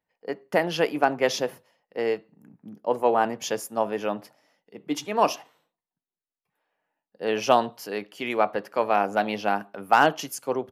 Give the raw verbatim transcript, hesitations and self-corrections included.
tenże Iwan Geszew odwołany przez nowy rząd być nie może. Rząd Kiryła Petkowa zamierza walczyć z korupcją.